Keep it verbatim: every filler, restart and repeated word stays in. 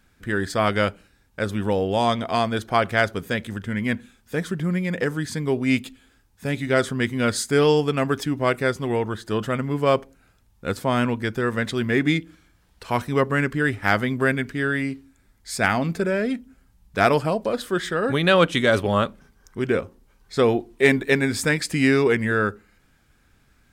Piri saga as we roll along on this podcast, but thank you for tuning in. Thanks for tuning in every single week. Thank you guys for making us still the number two podcast in the world. We're still trying to move up. That's fine. We'll get there eventually. Maybe talking about Brandon Piri, having Brandon Piri sound today, that'll help us for sure. We know what you guys want. We do. So, and, and it's thanks to you and your